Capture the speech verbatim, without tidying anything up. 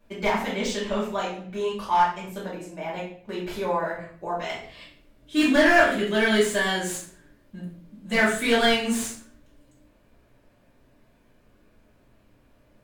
the definition of, like, being caught in somebody's manically pure orbit. He literally, he literally says their feelings